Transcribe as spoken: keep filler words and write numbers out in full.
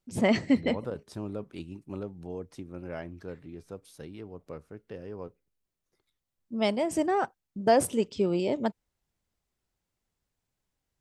बहुत अच्छे, मतलब एक एक मतलब वर्ड्स इवन राइम कर रही है, सब सही है, बहुत परफेक्ट है ये बहुत। मैंने ऐसे ना दस लिखी हुई है।